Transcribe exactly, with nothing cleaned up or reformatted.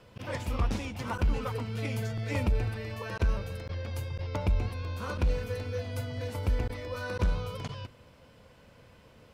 Flex when I need them, I feel like I'm caged in. I'm living in the mystery world.